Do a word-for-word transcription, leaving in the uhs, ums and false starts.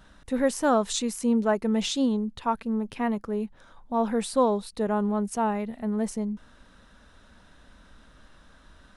To herself she seemed like a machine, talking mechanically, while her soul stood on one side and listened.